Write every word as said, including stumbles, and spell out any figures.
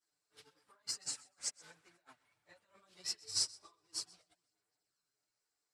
price is four seventy lang. Ito naman, this is